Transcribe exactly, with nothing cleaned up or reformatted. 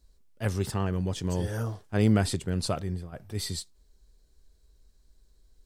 every time and watch them all. Deal. And he messaged me on Saturday and he's like, this is